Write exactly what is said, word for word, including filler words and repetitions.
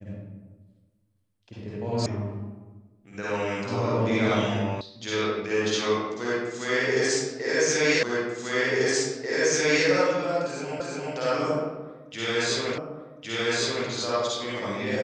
que te ponga. De momento, digamos, yo, de hecho, fue, fue, es, ese fue, fue, es, ese veía antes de montarlo, yo en ese momento, yo en ese momento estaba pues con mi familia,